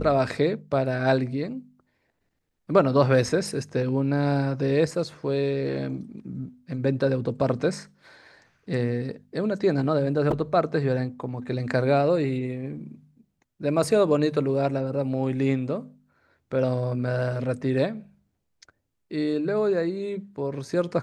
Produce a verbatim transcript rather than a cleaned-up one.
trabajé para alguien, bueno, dos veces. Este, una de esas fue en en venta de autopartes. Eh, en una tienda, ¿no? De ventas de autopartes, yo era como que el encargado y demasiado bonito lugar, la verdad, muy lindo, pero me retiré. Y luego de ahí, por ciertas